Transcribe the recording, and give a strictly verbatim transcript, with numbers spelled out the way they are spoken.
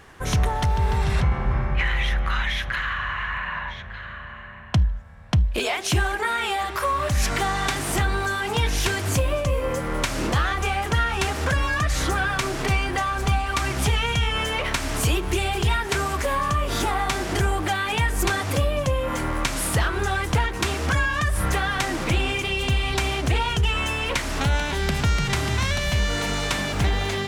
Я черная кошка, со мной не шути. Наверное, в прошлом ты дал мне уйти. Теперь я другая, другая, смотри. Со мной так непросто, бери или беги.